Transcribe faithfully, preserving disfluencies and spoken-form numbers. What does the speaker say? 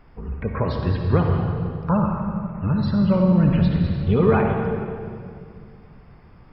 The Crosby's brother? Ah, that sounds a lot more interesting. You're right.